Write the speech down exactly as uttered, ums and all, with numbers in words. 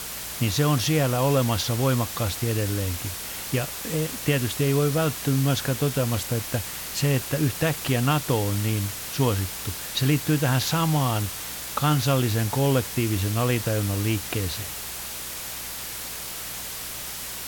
niin se on siellä olemassa voimakkaasti edelleenkin. Ja tietysti ei voi välttyä myöskään toteamasta, että se, että yhtäkkiä NATO on niin suosittu, se liittyy tähän samaan kansallisen kollektiivisen alitajunnan liikkeeseen.